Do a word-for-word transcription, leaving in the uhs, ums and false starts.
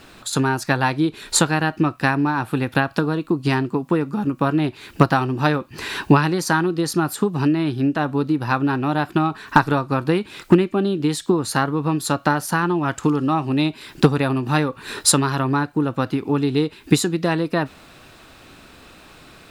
समाजका लागि सकारात्मक काममा आफूले प्राप्त गरेको ज्ञानको उपयोग गर्नुपर्ने बताउनुभयो। उहाँले सानो देशमा छु भन्ने हिंताबोधी भावना नराख्न आग्रह गर्दै कुनै पनि देशको सार्वभौम सत्ता सानो वा ठुलो नहुने दोहोर्याउनुभयो। समारोहमा कुलपति ओलीले विश्वविद्यालयका